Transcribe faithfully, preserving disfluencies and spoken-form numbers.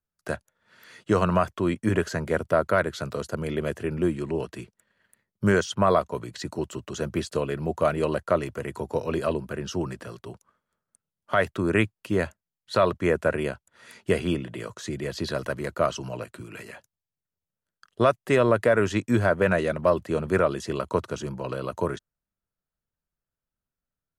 johon mahtui yhdeksän kertaa kahdeksantoista millimetrin lyijyluoti. Myös Malakoviksi kutsuttu sen pistoolin mukaan, jolle kaliberikoko oli alun perin suunniteltu. Haihtui rikkiä, salpietaria ja hiilidioksidia sisältäviä kaasumolekyylejä. Lattialla kärysi yhä Venäjän valtion virallisilla kotkasymboleilla koristettu.